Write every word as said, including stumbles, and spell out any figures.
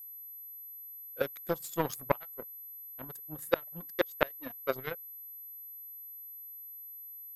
aqueles tijolos de barro. É uma, uma cidade muito castanha, estás a ver?